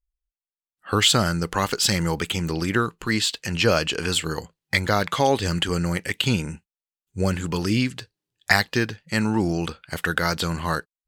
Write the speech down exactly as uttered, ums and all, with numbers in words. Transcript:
Her son, the prophet Samuel, became the leader, priest, and judge of Israel, and God called him to anoint a king, one who believed, acted, and ruled after God's own heart.